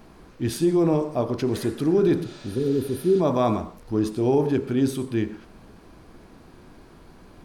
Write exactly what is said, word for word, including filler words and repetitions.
I sigurno, ako ćemo se truditi zajedno sa svima vama koji ste ovdje prisutni,